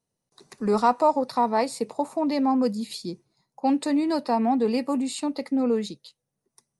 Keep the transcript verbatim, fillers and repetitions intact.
Le rapport au travail s'est profondément modifié, compte tenu notamment de l'évolution technologique.